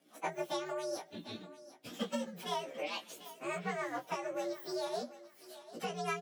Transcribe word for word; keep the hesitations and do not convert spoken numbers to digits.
of the family. Fizz Rex, uh-huh, featherweight V eight, depending on